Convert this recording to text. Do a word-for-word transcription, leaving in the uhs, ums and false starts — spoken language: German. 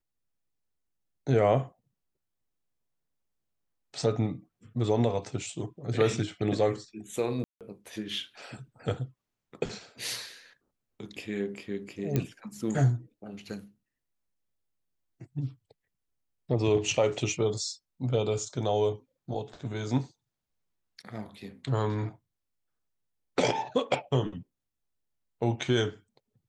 Ja, ist halt ein besonderer Tisch so. Ich weiß nicht, wenn du sagst. Sondertisch. Okay, okay, okay. Jetzt kannst du Fragen stellen. Also Schreibtisch wäre das, wäre das genaue Wort gewesen. Ah, okay. Ähm, okay.